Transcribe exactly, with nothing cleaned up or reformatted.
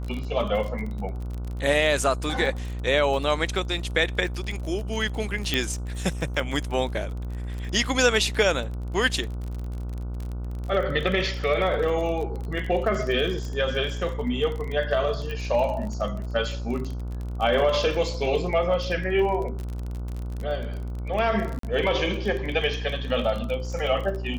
Tudo Philadelphia é muito bom. É, exato. Tudo que é, é, normalmente quando a gente pede, pede tudo em cubo e com cream cheese. É muito bom, cara. E comida mexicana? Curte? Olha, comida mexicana eu comi poucas vezes, e às vezes que eu comi, eu comi aquelas de shopping, sabe, de fast food. Aí eu achei gostoso, mas eu achei meio... É, não é... Eu imagino que a comida mexicana de verdade deve ser melhor que aqui.